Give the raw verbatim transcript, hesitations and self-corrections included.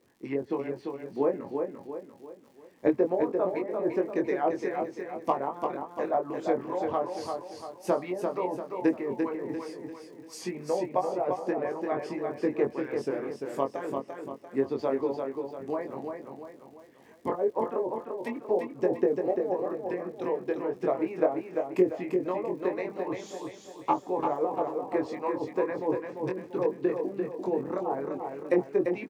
Y eso, y eso es bueno, bueno, bueno, bueno. El temor, el temor también es el que te hace parar en las luces rojas, sabiendo de que, de que si no paras, tener un accidente que puede ser fatal. Y eso es algo, algo bueno, bueno, bueno. Pero hay otro, otro tipo de temor dentro de nuestra vida que si no lo tenemos acorralado, que si no lo tenemos dentro de un corral, este